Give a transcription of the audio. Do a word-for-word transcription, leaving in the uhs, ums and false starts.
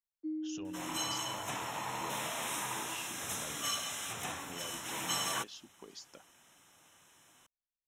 sono incastrati e a ritornare su questa.